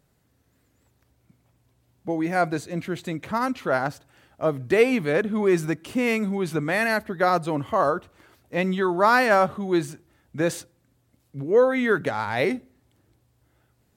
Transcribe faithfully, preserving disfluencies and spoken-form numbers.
But we have this interesting contrast of David, who is the king, who is the man after God's own heart, and Uriah, who is this warrior guy